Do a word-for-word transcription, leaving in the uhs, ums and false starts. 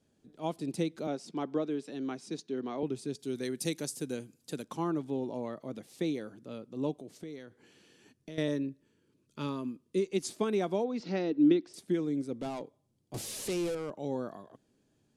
often take us, my brothers and my sister, my older sister, they would take us to the to the carnival or or the fair, the, the local fair. And um, it, it's funny, I've always had mixed feelings about a fair or a